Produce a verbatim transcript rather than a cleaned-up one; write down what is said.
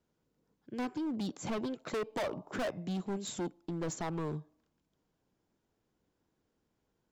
nothing beats having Claypot Crab Bee Hoon Soup in the summer